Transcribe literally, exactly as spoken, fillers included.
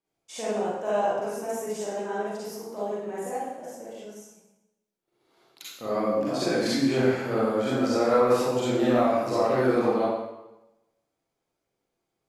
ŠMT, to jsme slyšeli, máme v Česku tolik mezer v bezpečnosti? Uh, já si nemyslím, že, že mezer, ale samozřejmě na základě toho